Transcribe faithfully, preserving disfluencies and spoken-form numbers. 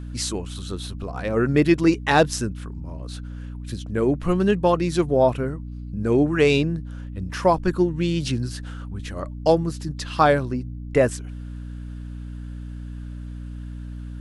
These sources of supply are admittedly absent from Mars, which has no permanent bodies of water, no rain, and tropical regions which are almost entirely desert.